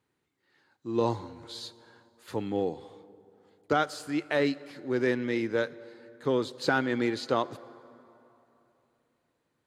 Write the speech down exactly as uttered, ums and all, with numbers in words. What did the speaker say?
longs for more. That's the ache within me that caused Sammy and me to start